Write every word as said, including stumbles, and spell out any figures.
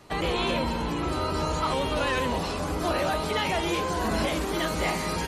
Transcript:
青空よりも俺はヒナがいい。元気なんて